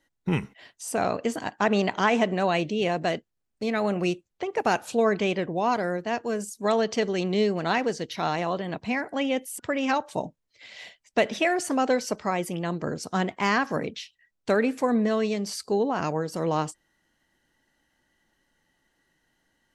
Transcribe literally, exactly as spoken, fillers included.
Hmm. So is I mean, I had no idea, but you know, when we think about fluoridated water, that was relatively new when I was a child, and apparently it's pretty helpful. But here are some other surprising numbers. On average, thirty-four million school hours are lost